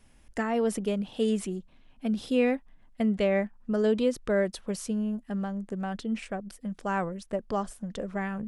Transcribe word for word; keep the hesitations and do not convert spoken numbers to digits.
sky was again hazy, and here and there melodious birds were singing among the mountain shrubs and flowers that blossomed around.